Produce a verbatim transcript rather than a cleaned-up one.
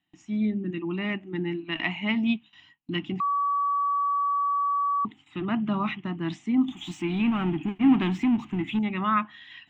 من الولاد، من الأهالي، لكن في مادة واحدة درسين خصوصيين عند اتنين مدرسين مختلفين يا جماعة،